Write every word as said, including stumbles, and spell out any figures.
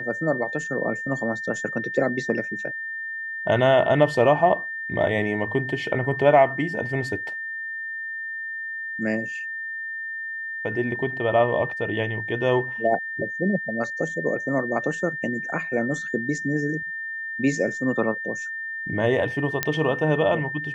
في ألفين وأربعتاشر وألفين وخمستاشر كنت بتلعب بيس ولا فيفا؟ انا انا بصراحه ما يعني ما كنتش انا كنت بلعب بيس ألفين وستة. ماشي. فدي اللي كنت بلعبها اكتر يعني وكده و... لا، ألفين وخمستاشر وألفين وأربعتاشر كانت احلى نسخة بيس نزلت. بيس ألفين وتلتاشر. ما هي ألفين وتلتاشر وقتها بقى انا ما كنتش